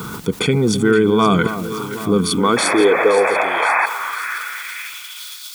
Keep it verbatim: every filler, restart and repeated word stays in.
The king is very low, lives mostly at Belvedere.